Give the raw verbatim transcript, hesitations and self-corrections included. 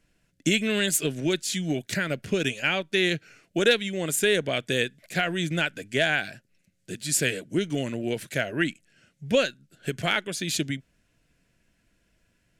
ignorance of what you were kind of putting out there, whatever you want to say about that, Kyrie's not the guy that you say, we're going to war for Kyrie. But hypocrisy should be